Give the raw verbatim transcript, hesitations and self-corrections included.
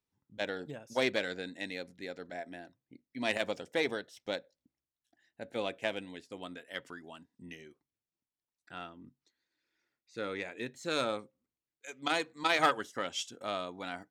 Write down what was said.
better, yes. way better than any of the other Batman. You might have other favorites, but I feel like Kevin was the one that everyone knew. Um, so yeah, it's uh, my my heart was crushed uh, when I